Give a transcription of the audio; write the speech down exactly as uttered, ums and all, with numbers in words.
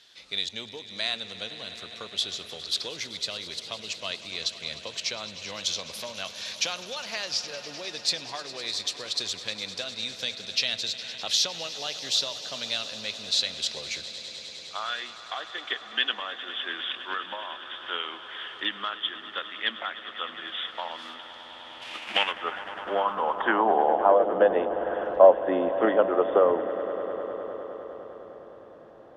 In his new book, Man in the Middle, and for purposes of full disclosure, we tell you it's published by E S P N Books. John joins us on the phone now. John, what has uh, the way that Tim Hardaway has expressed his opinion done, do you think, to the chances of someone like yourself coming out and making the same disclosure? I, I think it minimizes his remarks to imagine that the impact of them is on one of the one or two or however many of the three hundred or so